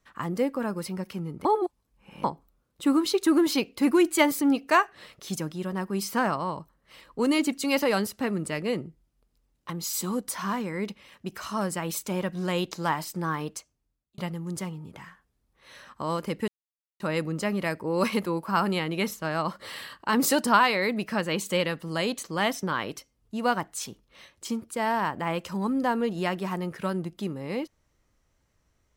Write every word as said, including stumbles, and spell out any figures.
안 될 거라고 생각했는데 어머, 어, 조금씩 조금씩 되고 있지 않습니까? 기적이 일어나고 있어요. 오늘 집중해서 연습할 문장은 I'm so tired because I stayed up late last night 이라는 문장입니다. 어, 대표 저의 문장이라고 해도 과언이 아니겠어요. I'm so tired because I stayed up late last night. 이와 같이 진짜 나의 경험담을 이야기하는 그런 느낌을